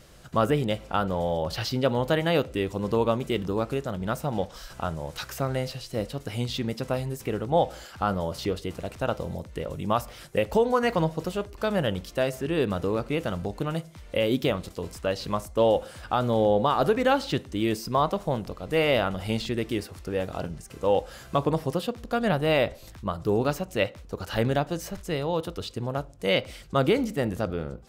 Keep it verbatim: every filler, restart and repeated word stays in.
まあぜひね、あのー、写真じゃ物足りないよっていうこの動画を見ている動画クリエイターの皆さんも、あのー、たくさん連写して、ちょっと編集めっちゃ大変ですけれども、あのー、使用していただけたらと思っております。で、今後ね、この Photoshop カメラに期待する、まあ、動画クリエイターの僕のね、えー、意見をちょっとお伝えしますと、あのー、まあ、Adobe Rush っていうスマートフォンとかで、あの、編集できるソフトウェアがあるんですけど、まあ、この Photoshop カメラで、まあ、動画撮影とかタイムラプス撮影をちょっとしてもらって、まあ、現時点で多分、